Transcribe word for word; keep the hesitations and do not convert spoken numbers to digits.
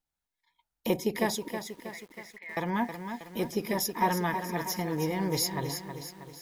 Etikaz armak, etikaz armak jartzen diren bezala.